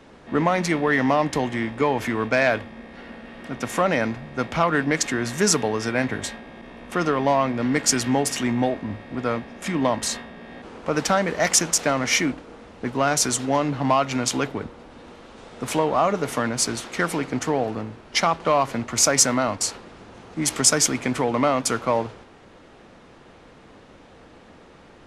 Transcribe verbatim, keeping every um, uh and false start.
Reminds you of where your mom told you to go if you were bad. At the front end, the powdered mixture is visible as it enters. Further along, the mix is mostly molten, with a few lumps. By the time it exits down a chute, the glass is one homogeneous liquid. The flow out of the furnace is carefully controlled and chopped off in precise amounts. These precisely controlled amounts are called